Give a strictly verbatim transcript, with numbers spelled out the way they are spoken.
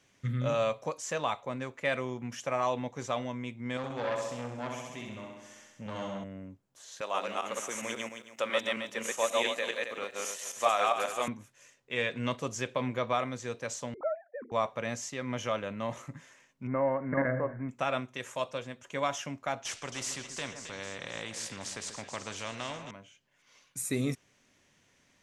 Uhum. Ah, co- sei lá, quando eu quero mostrar alguma coisa a um amigo meu, ou assim, eu mostro e não, não, sei lá, nunca foi muito, também nem muito foda, e até por, vá, vamos, eh, não estou a dizer para me gabar, mas eu até sou um boa aparência, mas olha, não, não, não sou de me estar a meter fotos, nem porque eu acho um bocado desperdício de tempo, é, é isso, não sei se concordas ou não, mas... Sim,